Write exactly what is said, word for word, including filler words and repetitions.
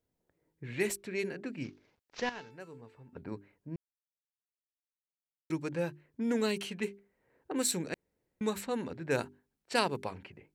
Restaurant adugi ꯆꯥꯅꯅꯕ ꯃꯐꯝ ꯑꯗꯨ ꯔꯨꯕꯗ ꯅꯨꯡꯉꯥꯏꯈꯤꯗꯦ ꯑꯃꯁꯨꯡ ꯃꯐꯝ ꯑꯗꯨꯗ ꯆꯥꯕ ꯄꯥꯝꯈꯤꯗꯦ꯫